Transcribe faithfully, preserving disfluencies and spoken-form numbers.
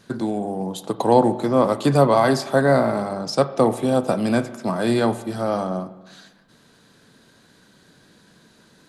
واستقرار وكده أكيد هبقى عايز حاجة ثابتة وفيها تأمينات اجتماعية وفيها